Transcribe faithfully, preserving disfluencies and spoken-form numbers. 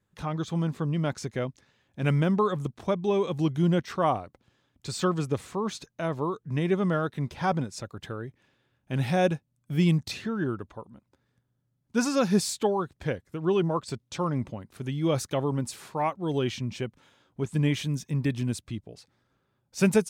congresswoman from New Mexico, and a member of the Pueblo of Laguna tribe, to serve as the first ever Native American cabinet secretary and head the Interior Department. This is a historic pick that really marks a turning point for the U S government's fraught relationship with the nation's indigenous peoples. Since its